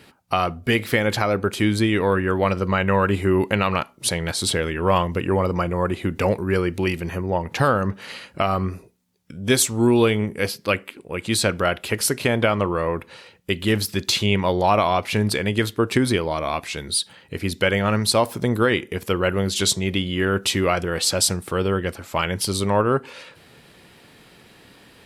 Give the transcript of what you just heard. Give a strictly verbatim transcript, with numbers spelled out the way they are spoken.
a big fan of Tyler Bertuzzi, or you're one of the minority who, and I'm not saying necessarily you're wrong, but you're one of the minority who don't really believe in him long term, um, this ruling, is like like you said, Brad, kicks the can down the road. It gives the team a lot of options, and it gives Bertuzzi a lot of options. If he's betting on himself, then great. If the Red Wings just need a year to either assess him further or get their finances in order,